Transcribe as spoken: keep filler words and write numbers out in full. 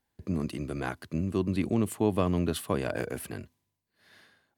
und ihn bemerkten, würden sie ohne Vorwarnung das Feuer eröffnen.